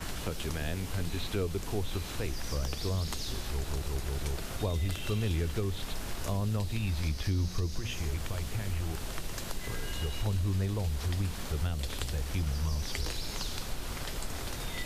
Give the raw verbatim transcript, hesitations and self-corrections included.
Such a man can disturb the course of fate by glances, while his familiar ghosts are not easy to propitiate by casual words upon whom they long to wreak the malice of their human masters.